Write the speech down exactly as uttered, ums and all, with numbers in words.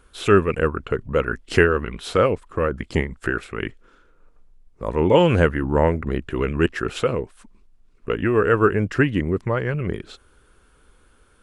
servant ever took better care of himself," cried the king fiercely. "Not alone have you wronged me to enrich yourself, but you are ever intriguing with my enemies."